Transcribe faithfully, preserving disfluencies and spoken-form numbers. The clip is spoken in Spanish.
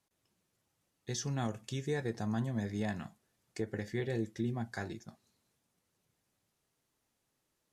Es una orquídea de tamaño mediano, que prefiere el clima cálido.